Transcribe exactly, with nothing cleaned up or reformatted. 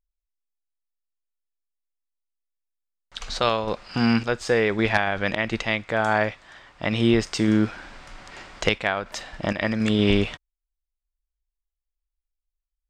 So um, let's say we have an anti-tank guy, and he is to take out an enemy